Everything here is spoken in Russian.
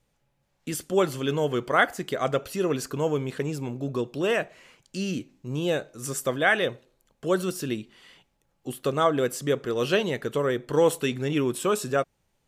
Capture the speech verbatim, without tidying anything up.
использовали новые практики, адаптировались к новым механизмам Google Play и не заставляли пользователей устанавливать себе приложения, которые просто игнорируют все, сидят